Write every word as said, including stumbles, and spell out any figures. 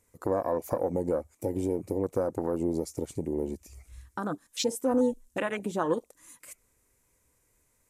taková alfa omega. Takže tohle já považuji za strašně důležitý. Ano, všestranný Radek Žalud,